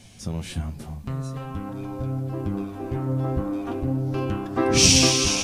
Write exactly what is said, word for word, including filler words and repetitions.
Sono shampoo. Shh.